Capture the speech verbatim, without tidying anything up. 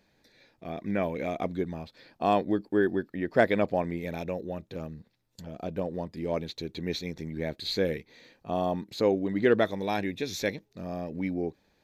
Uh, no, uh, I'm good, Miles. Uh, we're, we're, we're, you're cracking up on me, and I don't want um, uh, I don't want the audience to, to miss anything you have to say. Um, so when we get her back on the line here in just a second, uh, we will